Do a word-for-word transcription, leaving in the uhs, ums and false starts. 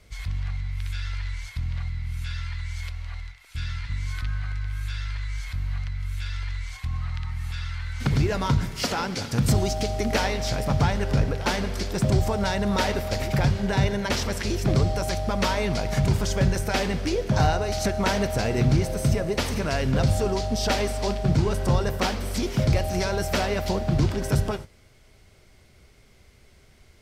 Wieder mal Standard, dazu ich kick den geilen Scheiß, mach Beine breit, mit einem Tritt wirst du von einem Mai befreit. Ich kann deinen Nacktschweiß riechen und das echt mal meilenweit. Du verschwendest deinen Beat, aber ich halt meine Zeit. Irgendwie ist das ja witzig in einen absoluten Scheiß unten. Du hast tolle Fantasie, gänzlich alles frei erfunden, du bringst das Ball